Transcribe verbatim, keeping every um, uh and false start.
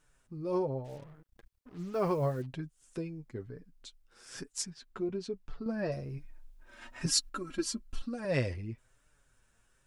Lord, Lord, to think of it. It's as good as a play. As good as a play.